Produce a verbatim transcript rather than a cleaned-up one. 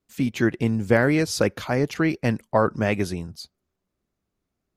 Featured in various psychiatry and art magazines.